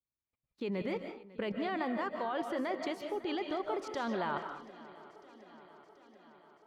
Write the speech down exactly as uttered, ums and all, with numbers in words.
என்னது, பிரக்ஞானந்தா கால்சனை செஸ் போட்டியில தோக்கடிச்சிட்டாங்களா?